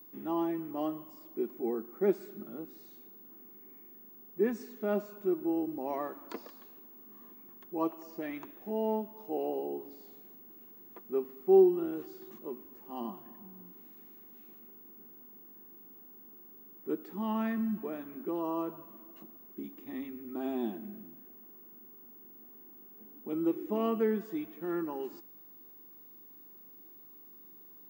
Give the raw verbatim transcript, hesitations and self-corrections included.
nine months before Christmas, this festival marks what Saint Paul calls the fullness of time. The time when God became man, when the Father's eternal